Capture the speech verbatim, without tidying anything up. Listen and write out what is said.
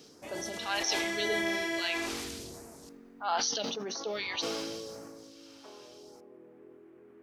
But at the same time, so you really need like uh, stuff to restore your